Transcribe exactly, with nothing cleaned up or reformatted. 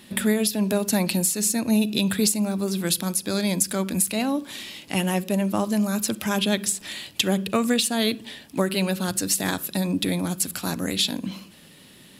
The career has been built on consistently increasing levels of responsibility in scope and scale, and I've been involved in lots of projects, direct oversight, working with lots of staff, and doing lots of collaboration.